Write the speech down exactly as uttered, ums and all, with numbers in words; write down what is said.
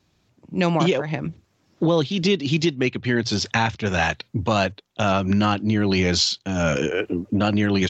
no more yeah. for him. Well, he did he did make appearances after that, but um, not nearly as uh, not nearly as